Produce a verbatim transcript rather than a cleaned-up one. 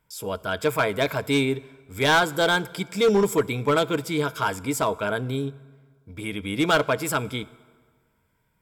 स्वताच्या फायद्याखातीर व्याज दरांत कितलीं म्हूण फटिंगपणां करचीं ह्या खाजगी सावकारांनी. भिरभिरी मारपाची सामकी.